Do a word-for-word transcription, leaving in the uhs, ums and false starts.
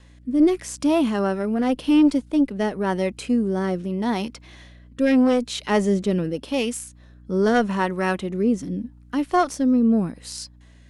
The next day, however, when I came to think of that rather too lively night, during which, as is generally the case, love had routed reason, I felt some remorse.